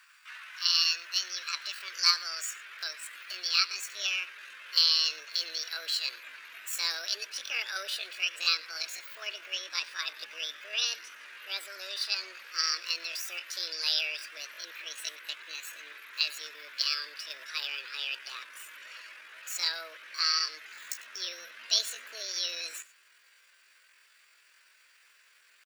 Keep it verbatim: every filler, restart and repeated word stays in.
And then you have different levels both in the atmosphere and in the ocean. So in the particular ocean, for example, it's a four degree by five degree grid resolution, um, and there's thirteen layers with increasing thickness and as you move down to higher and higher depths. So um, you basically use